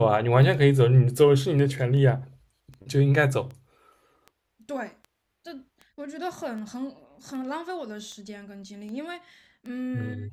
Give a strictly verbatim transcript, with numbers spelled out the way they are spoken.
啊，你完全可以走，你走是你的权利啊，就应该走。对，这我觉得很很很浪费我的时间跟精力，因为嗯，嗯